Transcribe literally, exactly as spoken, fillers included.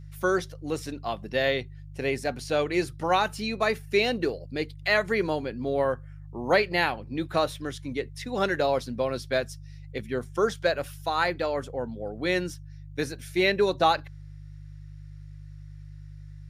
first listen of the day. Today's episode is brought to you by FanDuel. Make every moment more. Right now, new customers can get two hundred dollars in bonus bets if your first bet of five dollars or more wins. Visit FanDuel dot com.